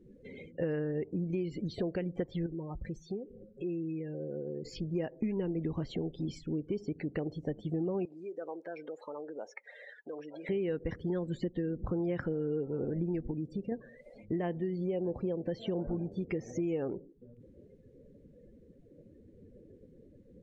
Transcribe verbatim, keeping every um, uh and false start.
Euh, ils, les, ils sont qualitativement appréciés et euh, s'il y a une amélioration qui est souhaitée, c'est que quantitativement il y ait davantage d'offres en langue basque. Donc je dirais euh, pertinence de cette première euh, ligne politique. La deuxième orientation politique, c'est euh,